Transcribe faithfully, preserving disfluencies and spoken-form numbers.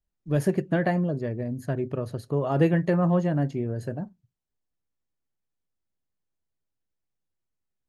वैसे कितना टाइम लग जाएगा इन सारी प्रोसेस को? आधे घंटे में हो जाना चाहिए वैसे ना?